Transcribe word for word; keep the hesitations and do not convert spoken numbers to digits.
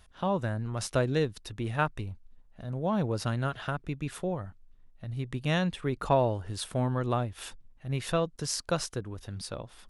How then must I live to be happy? And why was I not happy before? And he began to recall his former life, and he felt disgusted with himself.